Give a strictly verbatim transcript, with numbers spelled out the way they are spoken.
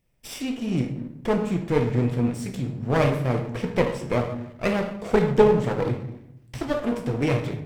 ꯁꯤꯒꯤ ꯀꯝꯄ꯭ꯌꯨꯇꯔ ꯌꯣꯟꯐꯝ ꯑꯁꯤꯒꯤ ꯋꯥꯏ ꯐꯥꯏ ꯐꯠꯇꯕꯁꯤꯗ ꯑꯩꯍꯥꯛ ꯈꯣꯏꯗꯧ ꯁꯥꯎꯒꯠꯂꯤ꯫ ꯊꯕꯛ ꯑꯝꯇ ꯇꯧꯕ ꯌꯥꯗ꯭ꯔꯦ꯫